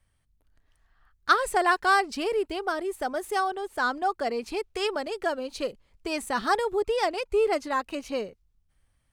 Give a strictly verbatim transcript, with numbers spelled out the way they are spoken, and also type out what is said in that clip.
આ સલાહકાર જે રીતે મારી સમસ્યાઓનો સામનો કરે છે તે મને ગમે છે. તે સહાનુભૂતિ અને ધીરજ રાખે છે.